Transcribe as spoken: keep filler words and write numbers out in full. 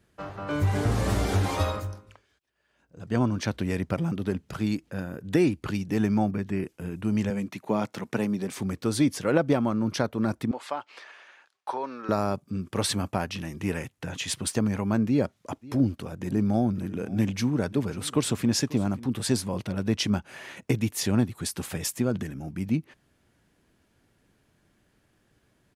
L'abbiamo annunciato ieri parlando del prix, eh, dei Prix de Le Monde de, eh, duemilaventiquattro, premi del fumetto svizzero, e l'abbiamo annunciato un attimo fa con la mh, prossima pagina in diretta. Ci spostiamo in Romandia, appunto a Delémont, nel, nel Giura, dove lo scorso fine settimana appunto si è svolta la decima edizione di questo festival Delémont B D.